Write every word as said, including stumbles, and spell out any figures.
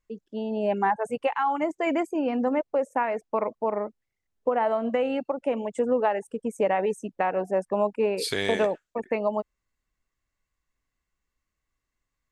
bikini y demás. Así que aún estoy decidiéndome, pues, sabes, por, por, por a dónde ir, porque hay muchos lugares que quisiera visitar, o sea, es como que, Sí. pero pues tengo